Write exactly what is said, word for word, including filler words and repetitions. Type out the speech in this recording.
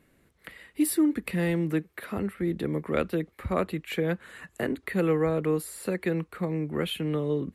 He soon became the country Democratic Party chair and Colorado's second congressional